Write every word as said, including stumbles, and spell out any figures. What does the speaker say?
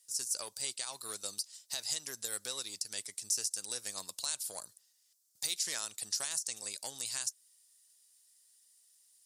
its opaque algorithms have hindered their ability to make a consistent living on the platform. Patreon, contrastingly, only has